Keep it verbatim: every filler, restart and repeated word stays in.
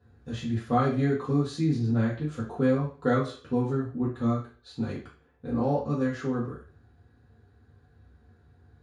That should be five-year closed seasons enacted for quail, grouse, plover, woodcock, snipe, and all other shorebirds.